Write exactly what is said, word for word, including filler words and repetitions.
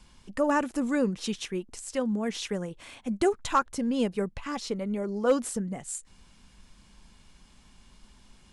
"Go out of the room," she shrieked, still more shrilly, "and don't talk to me of your passion and your loathsomeness."